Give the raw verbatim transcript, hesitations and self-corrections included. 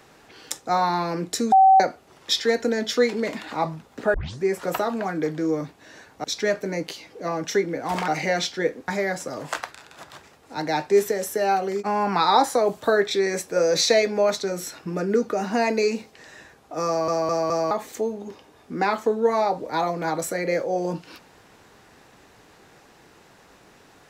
um, two-step strengthening treatment. I purchased this because I wanted to do a, a strengthening um, treatment on my hair strip, my hair. So I got this at Sally. Um, I also purchased the Shea Moisture's Manuka Honey uh, Mouthful Mouthful Rub. I don't know how to say that oil.